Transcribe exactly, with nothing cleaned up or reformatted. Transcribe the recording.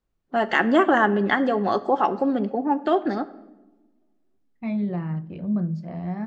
và cảm giác là mình ăn dầu mỡ cổ họng của mình cũng không tốt nữa. Hay là kiểu mình sẽ